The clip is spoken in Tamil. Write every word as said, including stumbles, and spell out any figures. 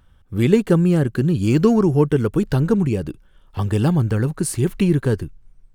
விலை கம்மியா இருக்குன்னு ஏதோ ஒரு ஹோட்டல்ல போய் தங்க முடியாது, அங்கெல்லாம் அந்த அளவுக்கு சேஃப்டி இருக்காது.